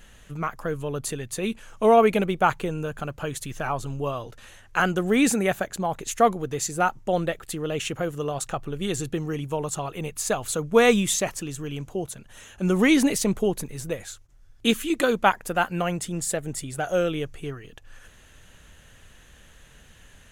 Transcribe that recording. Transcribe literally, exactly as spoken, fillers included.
macro volatility, or are we going to be back in the kind of post two thousand world? And the reason the F X market struggled with this is that bond equity relationship over the last couple of years has been really volatile in itself. So where you settle is really important. And the reason it's important is this. If you go back to that nineteen seventies, that earlier period,